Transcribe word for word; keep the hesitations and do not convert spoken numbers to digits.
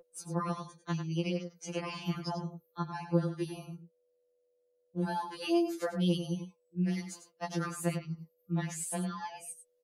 this world, I needed to get a handle on my well-being. Well-being for me meant addressing my size